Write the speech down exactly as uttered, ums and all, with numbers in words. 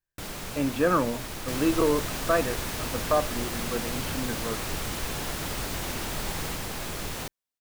In general, the legal situs of the property is where the instrument is located.